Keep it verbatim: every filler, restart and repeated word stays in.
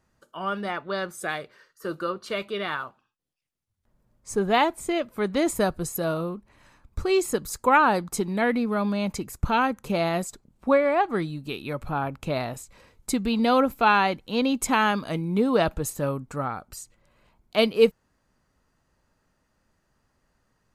on that website. So go check it out. So that's it for this episode. Please subscribe to Nerdy Romantics Podcast wherever you get your podcast to be notified anytime a new episode drops. And if